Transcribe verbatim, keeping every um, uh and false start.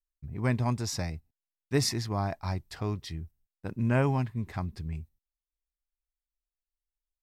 He went on to say, "This is why I told you that no one can come to me